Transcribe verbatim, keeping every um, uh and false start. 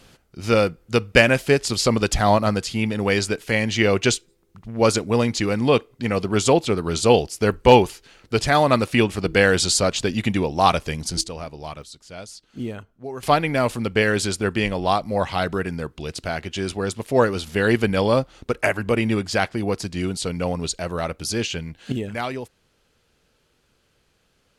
the the benefits of some of the talent on the team in ways that Fangio just wasn't willing to. And look, you know, the results are the results. They're both, the talent on the field for the Bears is such that you can do a lot of things and still have a lot of success. Yeah. What we're finding now from the Bears is they're being a lot more hybrid in their blitz packages, whereas before it was very vanilla, but everybody knew exactly what to do, and so no one was ever out of position. Yeah. Now you'll